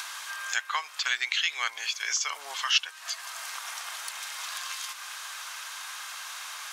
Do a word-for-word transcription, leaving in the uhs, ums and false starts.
Der kommt, Teddy, den kriegen wir nicht. Der ist da irgendwo versteckt.